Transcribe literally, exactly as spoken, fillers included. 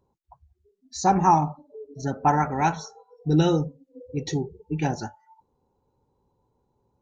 Somehow the paragraphs blur into each other.